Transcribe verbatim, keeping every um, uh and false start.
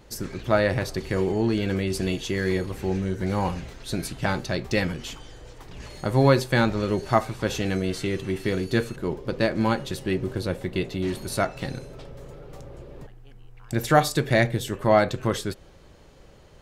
that the player has to kill all the enemies in each area before moving on, since he can't take damage. I've always found the little pufferfish enemies here to be fairly difficult, but that might just be because I forget to use the suck cannon. The thruster pack is required to push the